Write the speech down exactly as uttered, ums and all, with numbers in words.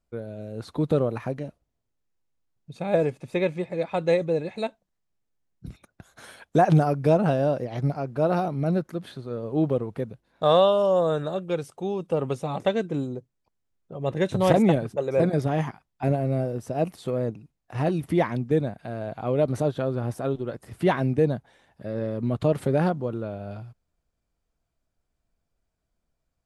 آه، سكوتر ولا حاجة؟ مش عارف، تفتكر في حاجة- حد هيقبل الرحلة؟ لا نأجرها، يا يعني نأجرها، ما نطلبش اوبر وكده. اه نأجر سكوتر، بس اعتقد ال... ما اعتقدش ان طب هو ثانية، هيستحمل، خلي ثانية بالك. صحيح، انا انا سألت سؤال. هل في عندنا آه، او لا، ما سألتش، قصدي هسأله دلوقتي، في عندنا آه، مطار في دهب ولا؟